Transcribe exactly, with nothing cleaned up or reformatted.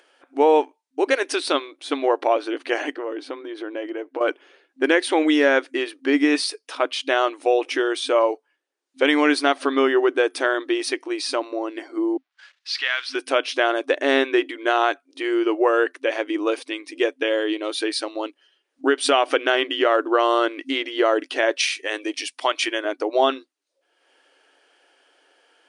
Well, we'll get into some, some more positive categories. Some of these are negative, but the next one we have is biggest touchdown vulture. So if anyone is not familiar with that term, basically someone who scabs the touchdown at the end. They do not do the work, the heavy lifting to get there. You know, say someone rips off a ninety-yard run, eighty-yard catch, and they just punch it in at the one.